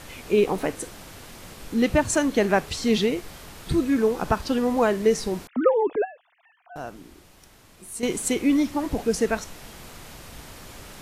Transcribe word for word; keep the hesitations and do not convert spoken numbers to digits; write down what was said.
Et en fait, les personnes qu'elle va piéger, tout du long, à partir du moment où elle met son... Euh, c'est uniquement pour que ces personnes...